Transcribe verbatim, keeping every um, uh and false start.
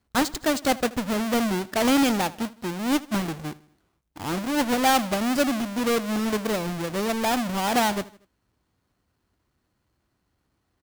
ಅಷ್ಟು ಕಷ್ಟಪಟ್ಟು ಹೊಲದಲ್ಲಿ ಕಳೆನೆಲ್ಲ ಕಿತ್ತು ನೀಟ್ ಮಾಡಿದ್ವಿ. ಆದ್ರೂ ಹೊಲ ಬಂಜರು ಬಿದ್ದಿರೋದು ನೋಡಿದ್ರೆ ಎದೆಯೆಲ್ಲ ಭಾರ ಆಗತ್ತೆ.